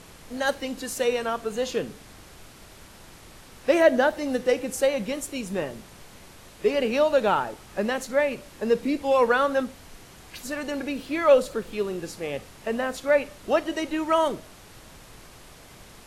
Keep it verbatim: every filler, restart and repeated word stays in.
nothing to say in opposition. They had nothing that they could say against these men. They had healed a guy, and that's great. And the people around them considered them to be heroes for healing this man, and that's great. What did they do wrong?